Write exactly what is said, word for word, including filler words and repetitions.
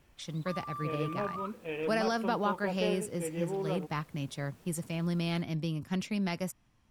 for the everyday guy. What I love about Walker Hayes is his laid-back nature. He's a family man, and being a country mega